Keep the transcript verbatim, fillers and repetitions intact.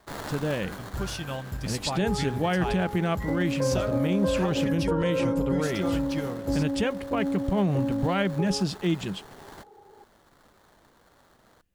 today. Pushing on an extensive wiretapping operation was the main source of information for the raids. An attempt by Capone to bribe Ness's agents